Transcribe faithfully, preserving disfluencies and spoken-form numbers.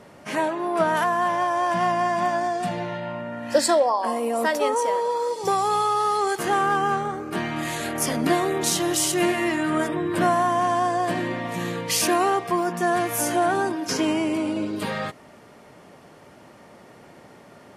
看完。这是我三年前。才能持续温暖，舍不得曾经。